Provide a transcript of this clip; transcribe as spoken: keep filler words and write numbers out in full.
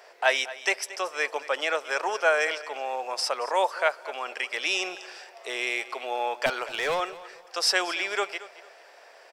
Hay textos de compañeros de ruta de él, como Gonzalo Rojas, como Enrique Lin, eh, como Carlos León. Entonces es un libro que